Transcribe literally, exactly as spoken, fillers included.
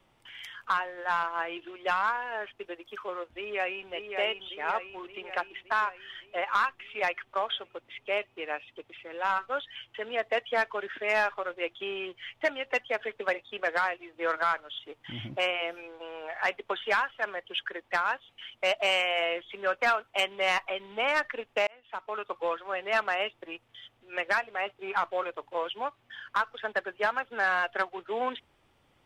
Αλλά η δουλειά στην παιδική χοροδία είναι τέτοια που την καθιστά ε, άξια εκπρόσωπο της Κέρκυρας και της Ελλάδος σε μια τέτοια κορυφαία χοροδιακή, σε μια τέτοια φεστιβαλική μεγάλη διοργάνωση. Mm-hmm. Ε, ε, εντυπωσιάσαμε τους κριτάς, ε, ε, σημειωτέων εννέα, εννέα κριτές από όλο τον κόσμο, εννέα μαέστροι, μεγάλοι μαέστροι από όλο τον κόσμο, άκουσαν τα παιδιά μας να τραγουδούν